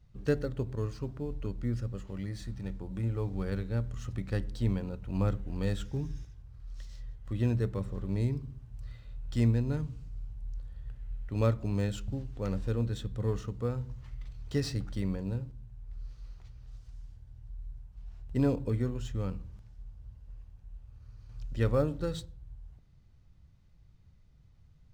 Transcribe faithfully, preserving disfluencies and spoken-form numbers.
Τέταρτο πρόσωπο, το οποίο θα απασχολήσει την εκπομπή λόγου έργα προσωπικά κείμενα του Μάρκου Μέσκου, που γίνεται από αφορμή κείμενα του Μάρκου Μέσκου που αναφέρονται σε πρόσωπα και σε κείμενα. Είναι ο Γιώργος Ιωάννου. Διαβάζοντας